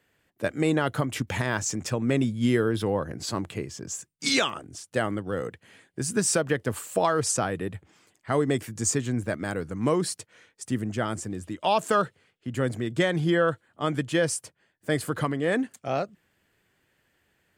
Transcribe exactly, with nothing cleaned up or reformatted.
that may not come to pass until many years or, in some cases, eons down the road. This is the subject of Farsighted, How We Make the Decisions That Matter the Most. Steven Johnson is the author. He joins me again here on The Gist. Thanks for coming in. Uh,